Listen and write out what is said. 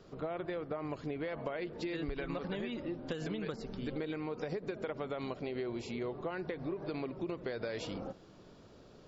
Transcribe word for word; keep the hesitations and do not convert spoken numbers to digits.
کار دی او د مخنیوي باید چې ملل متحد تضمین بس کی د ملل متحد طرفه د مخنیوي وشي او کانټیکټ ګروپ د ملکونو پیدا شي